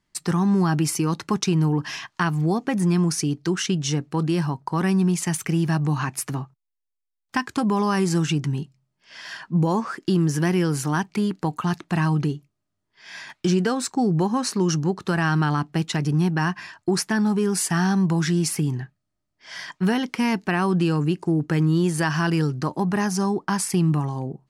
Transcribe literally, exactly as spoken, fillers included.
stromu, aby si odpočinul a vôbec nemusí tušiť, že pod jeho koreňmi sa skrýva bohatstvo. Tak to bolo aj so Židmi. Boh im zveril zlatý poklad pravdy. Židovskú bohoslužbu, ktorá mala pečať neba, ustanovil sám Boží syn. Veľké pravdy o vykúpení zahalil do obrazov a symbolov.